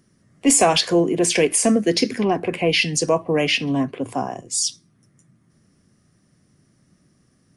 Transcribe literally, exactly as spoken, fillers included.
This article illustrates some of the typical applications of operational amplifiers.